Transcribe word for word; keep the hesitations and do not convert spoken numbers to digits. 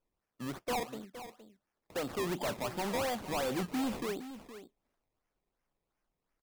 e stop. Portanto, seis e quatro passam dez, vai a difícil.